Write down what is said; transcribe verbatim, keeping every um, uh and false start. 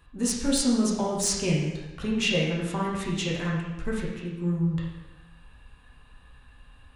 This person was olive-skinned, clean-shaven, fine-featured, and perfectly groomed.